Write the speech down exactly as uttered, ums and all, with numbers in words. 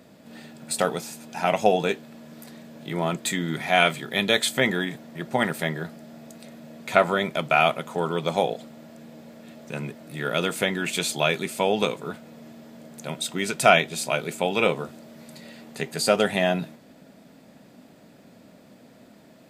Start with how to hold it. You want to have your index finger, your pointer finger, covering about a quarter of the hole. Then your other fingers just lightly fold over. Don't squeeze it tight, just slightly fold it over. Take this other hand,